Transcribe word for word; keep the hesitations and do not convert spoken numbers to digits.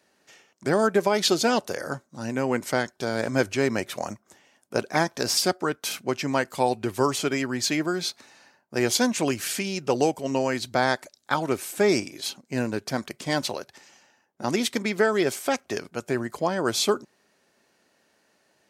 There are devices out there, I know in fact uh, M F J makes one, that act as separate, what you might call diversity receivers. They essentially feed the local noise back out of phase in an attempt to cancel it. Now these can be very effective, but they require a certain